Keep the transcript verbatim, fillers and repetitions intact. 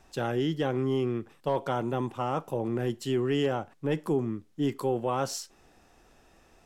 ใจอย่างยิ่งต่อการนำพาของไนจีเรียในกลุ่ม อีโควัส